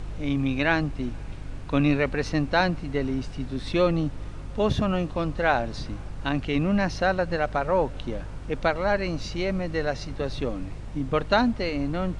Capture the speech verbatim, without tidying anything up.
e i migranti con i rappresentanti delle istituzioni possono incontrarsi anche in una sala della parrocchia e parlare insieme della situazione. L'importante è non